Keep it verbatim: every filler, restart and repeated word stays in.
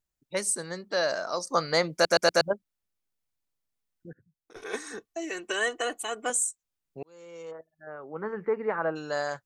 تحس ان انت اصلا نايم تلات ساعات بس. ايوه انت نايم ثلاث ساعات بس و... ونازل تجري على ال...